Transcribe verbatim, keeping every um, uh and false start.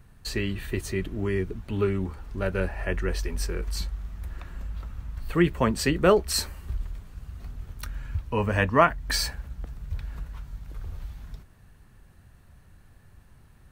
See, fitted with blue leather headrest inserts. Three-point seat belts, overhead racks,